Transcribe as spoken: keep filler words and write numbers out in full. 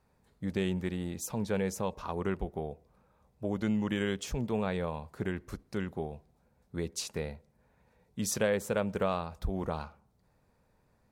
유대인들이 성전에서 바울을 보고 모든 무리를 충동하여 그를 붙들고 외치되 이스라엘 사람들아 도우라.